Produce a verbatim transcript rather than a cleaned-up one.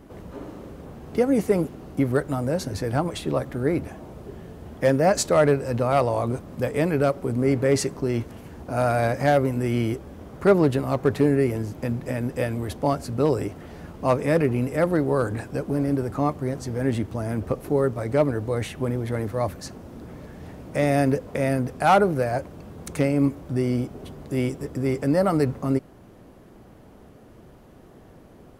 do you have anything you've written on this? And I said, how much do you like to read? And that started a dialogue that ended up with me basically uh, having the privilege and opportunity and, and, and, and responsibility of editing every word that went into the comprehensive energy plan put forward by Governor Bush when he was running for office. And, and out of that came the, the, the, the and then on the, on the